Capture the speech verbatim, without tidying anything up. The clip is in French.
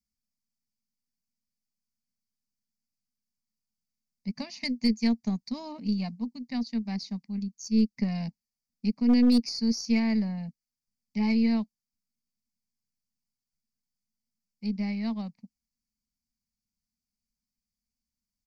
Mais comme je viens de te dire tantôt, il y a beaucoup de perturbations politiques, euh, économiques, sociales. euh, d'ailleurs, et d'ailleurs, euh, pour-